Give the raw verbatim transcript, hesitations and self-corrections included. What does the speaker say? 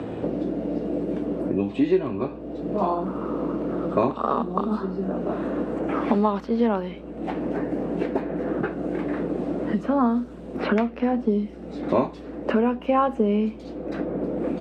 너무 찌질한가? 어. 어? 아, 너무 찌질하다. 엄마가 찌질하네. 괜찮아. 절약해야지. 어? 절약해야지.